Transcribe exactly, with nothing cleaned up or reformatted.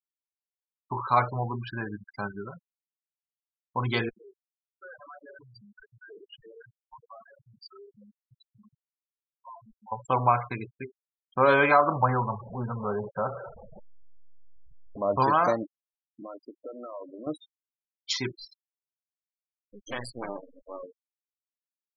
Çok hakim olduğum bir şey değil bitki önceden. Onu geri Sonra markete gittik. Sonra eve geldim, bayıldım. Uyudum böyle bir saat. Marketten, Sonra, marketten ne aldınız? Chips. Chips mi aldınız?